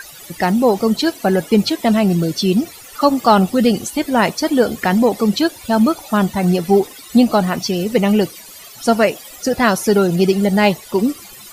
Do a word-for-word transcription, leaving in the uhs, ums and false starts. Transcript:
Cán bộ công chức và Luật viên chức năm hai nghìn không trăm mười chín không còn quy định xếp loại chất lượng cán bộ công chức theo mức hoàn thành nhiệm vụ nhưng còn hạn chế về năng lực. Do vậy, dự thảo sửa đổi nghị định lần này cũng